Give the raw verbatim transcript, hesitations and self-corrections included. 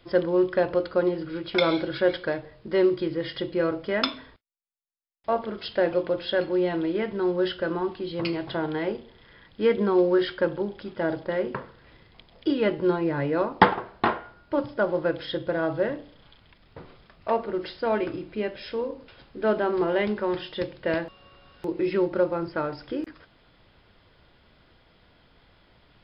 Cebulkę pod koniec wrzuciłam troszeczkę dymki ze szczypiorkiem. Oprócz tego potrzebujemy jedną łyżkę mąki ziemniaczanej, jedną łyżkę bułki tartej i jedno jajo, podstawowe przyprawy. Oprócz soli i pieprzu dodam maleńką szczyptę ziół prowansalskich.